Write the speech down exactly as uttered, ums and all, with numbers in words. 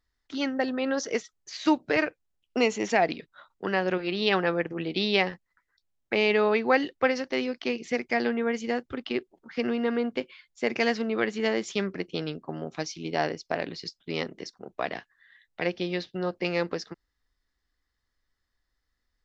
tienda al menos es súper necesario. Una droguería, una verdulería, pero igual por eso te digo que cerca de la universidad, porque genuinamente cerca de las universidades siempre tienen como facilidades para los estudiantes, como para, para que ellos no tengan pues como